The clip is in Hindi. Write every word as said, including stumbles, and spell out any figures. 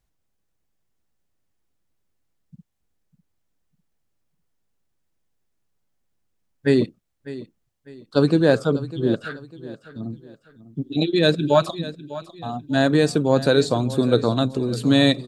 भाई कभी कभी ऐसा भी लगता है। हाँ, मैंने भी ऐसे बहुत हाँ, मैं भी ऐसे बहुत सारे सॉन्ग सुन रखा हूँ ना, तो इसमें